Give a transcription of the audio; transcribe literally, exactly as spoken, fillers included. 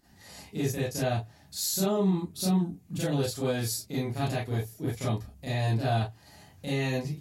is that uh, some some journalist was in contact with, with Trump, and uh, and